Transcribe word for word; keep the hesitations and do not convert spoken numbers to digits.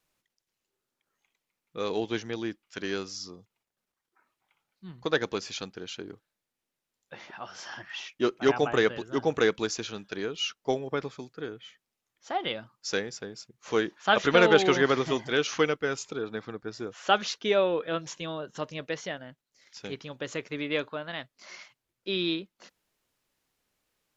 Uh, ou dois mil e treze. Hum. Quando é que a PlayStation três saiu? Aos anos. Eu, eu, comprei a, eu comprei a PlayStation três com o Battlefield três. Sério? Sim, sim, sim. Foi Sabes a primeira que eu... vez que eu joguei Battlefield três foi na P S três, nem foi no P C. Sabes que eu, eu antes tinha, só tinha P C, né? Sim. E tinha um P C que dividia com o André. E